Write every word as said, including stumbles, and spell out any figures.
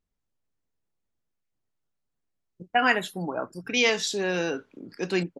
Então eras como eu. Tu querias. eh, eu estou em